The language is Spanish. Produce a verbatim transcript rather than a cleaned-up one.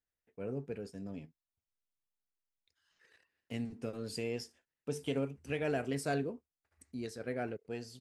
acuerdo, pero es en noviembre. Entonces, pues quiero regalarles algo y ese regalo, pues